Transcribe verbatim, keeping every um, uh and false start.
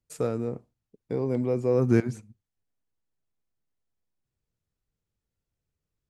Engraçado. Eu lembro das aulas deles.